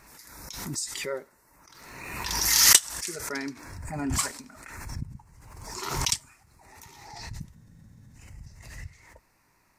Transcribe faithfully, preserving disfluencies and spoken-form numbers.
and secure it to the frame and then tighten it up.